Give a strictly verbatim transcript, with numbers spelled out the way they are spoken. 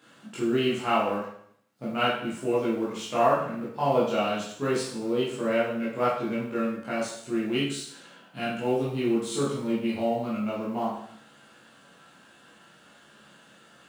to Reeve Howard the night before they were to start and apologized gracefully for having neglected him during the past three weeks and told him he would certainly be home in another month.